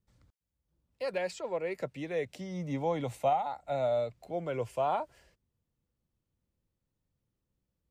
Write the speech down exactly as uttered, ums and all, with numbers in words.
E adesso vorrei capire chi di voi lo fa, eh, come lo fa.